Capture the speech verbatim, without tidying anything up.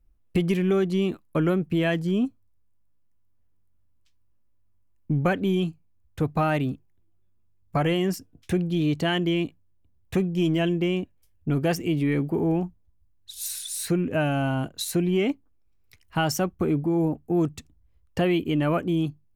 Pijirlooji Olimpiyaaji baɗi to Paris. France tuggi hitaande tuggi ñalnde nogas e joweego'o Sulye haa sappo e go'o Août tawi ina waɗi